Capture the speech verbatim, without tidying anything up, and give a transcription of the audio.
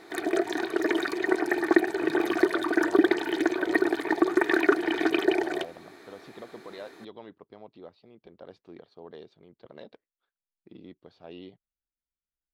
A ver, no, pero sí creo que podría yo con mi propia motivación intentar estudiar sobre eso en internet y pues ahí